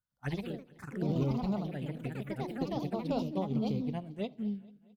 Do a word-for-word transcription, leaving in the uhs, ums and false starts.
아직 가끔 상담하니까 이렇게 이렇게 얘기를 하는데